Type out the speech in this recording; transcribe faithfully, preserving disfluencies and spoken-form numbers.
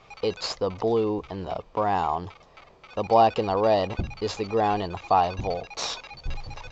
it's the blue and the brown. The black and the red is the ground and the five volts.